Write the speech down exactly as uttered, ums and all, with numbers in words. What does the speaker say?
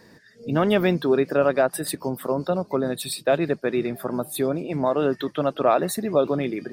In ogni avventura i tre ragazzi si confrontano con la necessità di reperire informazioni in modo del tutto naturale e si rivolgono ai libri.